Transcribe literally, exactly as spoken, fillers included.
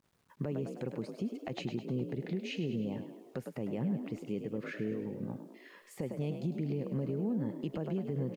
боясь пропустить очередные приключения, постоянно преследовавшие Луну. Со дня гибели Мариона и победы над